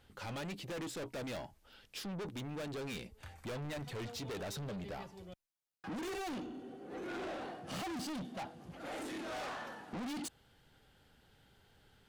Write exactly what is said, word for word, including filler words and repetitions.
가만히 기다릴 수 없다며 충북 민관정이 역량 결집에 나선 겁니다. 우리는 할 수 있다. 우리